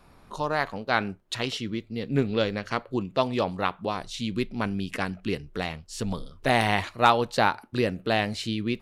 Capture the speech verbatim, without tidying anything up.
ข้อแรกของการใช้ชีวิตเนี่ยหนึ่งเลยนะครับคุณต้องยอมรับว่าชีวิตมันมีการเปลี่ยนแปลงเสมอแต่เราจะเปลี่ยนแปลงชีวิต